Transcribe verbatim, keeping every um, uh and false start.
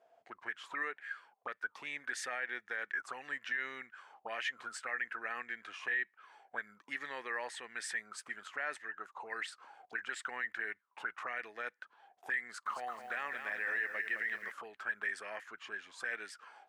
could pitch through it, but the team decided that it's only June, Washington's starting to round into shape, when even though they're also missing Steven Strasburg, of course, they're just going to, to try to let things calm down in that area by giving him the full ten days off, which, as you said, is